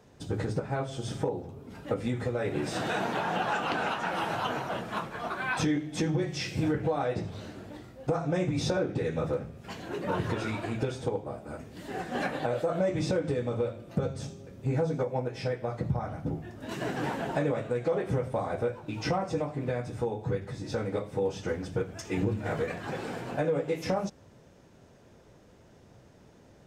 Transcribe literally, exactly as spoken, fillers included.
Because the house was full of ukuleles. to, to which he replied, "That may be so, dear mother," because he, he does talk like that. Uh, "that may be so, dear mother, but he hasn't got one that's shaped like a pineapple." Anyway, they got it for a fiver. He tried to knock him down to four quid because it's only got four strings, but he wouldn't have it. Anyway, it trans